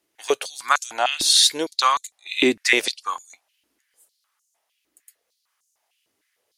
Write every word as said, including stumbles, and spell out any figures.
On retrouve Madonna, Snoop Dogg et David Bowie.